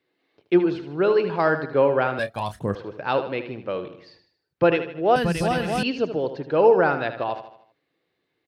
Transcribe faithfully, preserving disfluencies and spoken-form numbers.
It was really hard to go around that golf course without making bogeys. But it was, but it was feasible to go around that golf